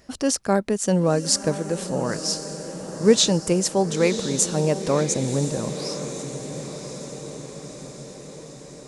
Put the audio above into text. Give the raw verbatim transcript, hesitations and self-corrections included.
Softest carpets and rugs covered the floors. Rich and tasteful draperies hung at doors and windows.